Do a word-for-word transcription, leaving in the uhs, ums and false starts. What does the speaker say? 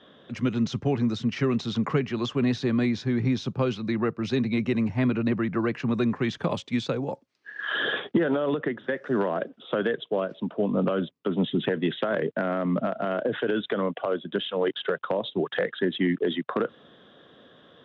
In supporting this insurance is incredulous when S M Es who he's supposedly representing are getting hammered in every direction with increased cost. You say what? Yeah, no, look, exactly right. So that's why it's important that those businesses have their say. Um, uh, if it is going to impose additional extra cost or tax, as you as you put it,